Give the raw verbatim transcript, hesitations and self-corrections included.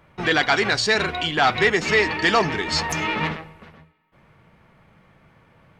De la cadena SER y la B B C de Londres.